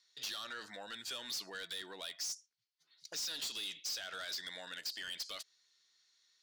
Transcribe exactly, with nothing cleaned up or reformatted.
genre of Mormon films where they were like essentially satirizing the Mormon experience, but